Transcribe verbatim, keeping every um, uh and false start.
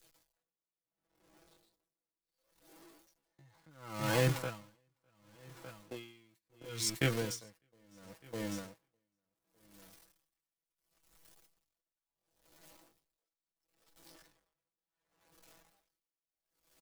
Ah, então, então, então. De cabeça. Foi não.